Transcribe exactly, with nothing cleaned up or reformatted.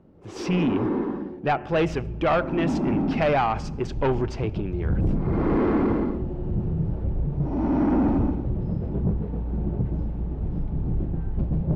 See, that place of darkness and chaos is overtaking the earth.